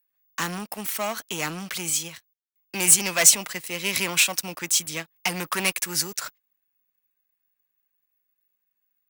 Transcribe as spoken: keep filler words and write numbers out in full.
à mon confort et à mon plaisir. Mes innovations préférées réenchantent mon quotidien. Elles me connectent aux autres,